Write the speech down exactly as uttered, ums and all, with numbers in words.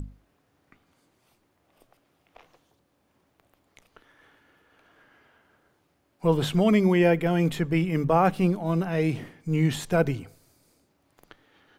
Well, this morning we are going to be embarking on a new study.